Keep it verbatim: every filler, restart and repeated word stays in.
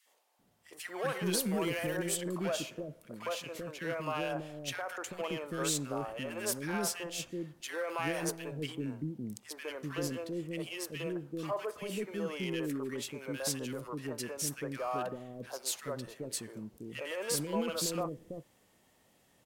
If you want this morning, I introduced a question, a question from Jeremiah chapter twenty and verse nine. And in this passage, Jeremiah has been beaten, he's been imprisoned, and he has been publicly humiliated for preaching the message of repentance that God has instructed him to. And in this moment of suffering,